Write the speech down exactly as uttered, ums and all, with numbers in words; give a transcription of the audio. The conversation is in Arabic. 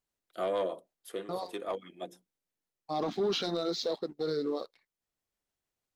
اه فيلم اه، خطير قوي عامة. معرفوش، انا لسه واخد بالي دلوقتي.